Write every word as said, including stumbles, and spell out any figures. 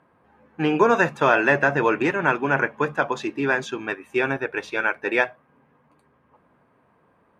Ninguno de estos atletas devolvieron alguna respuesta positiva en sus mediciones de presión arterial.